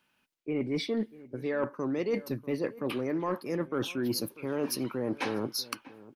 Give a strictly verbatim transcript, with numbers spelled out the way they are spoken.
In addition, they are permitted to visit for landmark anniversaries of parents and grandparents.